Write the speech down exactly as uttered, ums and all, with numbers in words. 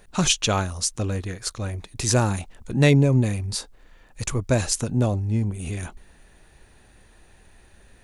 "Hush, Giles," the lady exclaimed. "It is I, but name no names. It were best that none knew me here."